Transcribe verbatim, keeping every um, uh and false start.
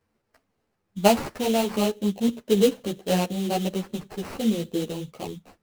Waschkeller sollten gut belüftet werden, damit es nicht zur Schimmelbildung kommt.